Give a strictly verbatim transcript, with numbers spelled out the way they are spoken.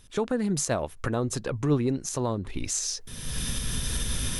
Chopin himself pronounced it a brilliant salon piece.